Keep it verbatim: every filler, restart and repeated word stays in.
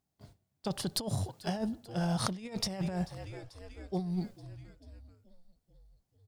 dat we toch uh, uh, geleerd hebben om